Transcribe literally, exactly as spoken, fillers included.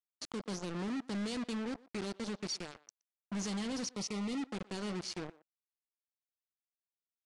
copes del món també han tingut pilotes oficials, dissenyades especialment per cada edició.